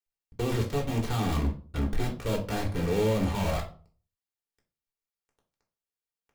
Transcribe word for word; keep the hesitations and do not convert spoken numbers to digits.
Bill was tough on Tom, and Pete felt back with awe and horror.